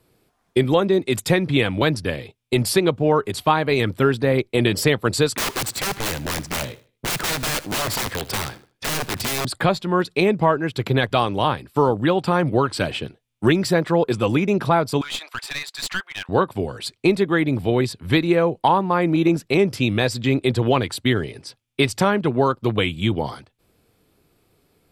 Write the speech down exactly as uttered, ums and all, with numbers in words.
In London, it's ten p.m. Wednesday. In Singapore, it's five a.m. Thursday. And in San Francisco, it's two p.m. Wednesday. We call that Raw Central Time. Time for teams, customers, and partners to connect online for a real-time work session. RingCentral is the leading cloud solution for today's distributed workforce, integrating voice, video, online meetings, and team messaging into one experience. It's time to work the way you want.